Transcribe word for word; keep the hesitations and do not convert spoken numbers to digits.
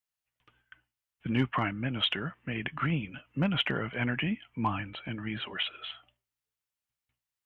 The new Prime Minister made Green Minister of Energy, Mines and Resources.